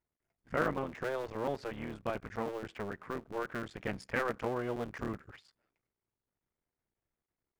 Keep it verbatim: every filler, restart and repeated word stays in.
Pheromone trails are also used by patrollers to recruit workers against territorial intruders.